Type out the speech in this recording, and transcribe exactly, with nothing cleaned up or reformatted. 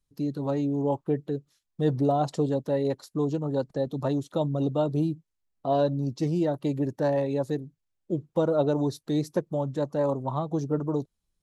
है तो भाई वो रॉकेट में ब्लास्ट हो जाता है, एक्सप्लोजन हो जाता है, तो भाई उसका मलबा भी आ, नीचे ही आके गिरता है, या फिर ऊपर अगर वो स्पेस तक पहुंच जाता है और वहां कुछ गड़बड़